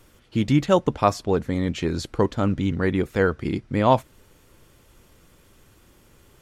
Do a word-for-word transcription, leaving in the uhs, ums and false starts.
He detailed the possible advantages proton beam radiotherapy may offer.